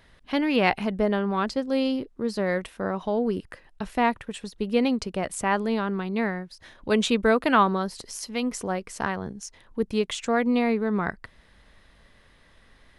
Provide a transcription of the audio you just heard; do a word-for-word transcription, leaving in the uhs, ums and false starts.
Henriette had been unwontedly reserved for a whole week, a fact which was beginning to get sadly on my nerves, when she broke an almost sphinx-like silence with the extraordinary remark,